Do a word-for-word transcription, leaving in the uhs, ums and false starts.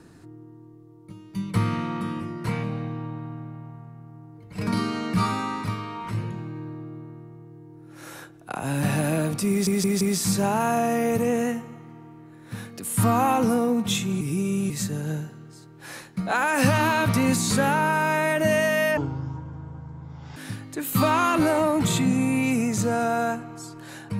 I have decided to follow Jesus. I have decided to follow Jesus.